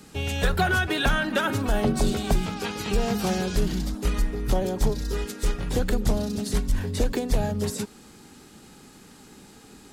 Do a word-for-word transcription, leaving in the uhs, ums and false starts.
You gonna be London, my G. Yeah, fire baby, fire go. Shaking palm, missy, shaking that, missy.